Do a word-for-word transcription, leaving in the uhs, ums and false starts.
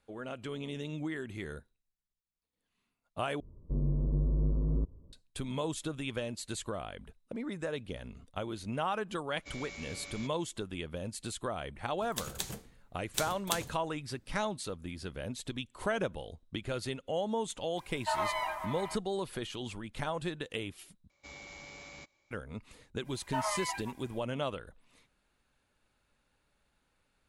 We're not doing anything weird here. I to most of the events described. Let me read that again. I was not a direct witness to most of the events described. However, I found my colleagues' accounts of these events to be credible because in almost all cases, multiple officials recounted a f- pattern that was consistent with one another.